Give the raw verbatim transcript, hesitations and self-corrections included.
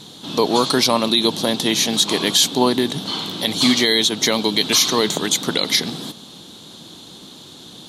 But workers on illegal plantations get exploited, and huge areas of jungle get destroyed for its production.